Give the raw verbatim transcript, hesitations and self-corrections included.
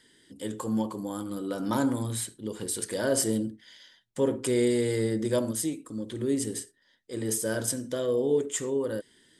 el cómo acomodan la- las manos, los gestos que hacen, porque, digamos, sí, como tú lo dices, el estar sentado ocho horas